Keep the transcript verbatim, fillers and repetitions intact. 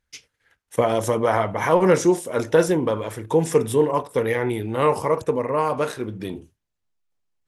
فبحاول اشوف التزم، ببقى في الكومفورت زون اكتر، يعني ان انا لو خرجت براها بخرب الدنيا.